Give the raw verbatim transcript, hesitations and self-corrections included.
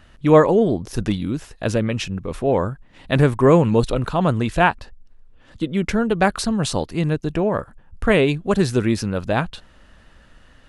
"You are old," said the youth, as I mentioned before, "and have grown most uncommonly fat. Yet you turned a back somersault in at the door. Pray, what is the reason of that?"